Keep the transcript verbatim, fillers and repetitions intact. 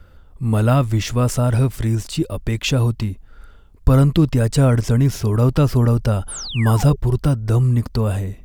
मला विश्वासार्ह फ्रीजची अपेक्षा होती, परंतु त्याच्या अडचणी सोडवता सोडवता माझा पुरता दम निघतो आहे.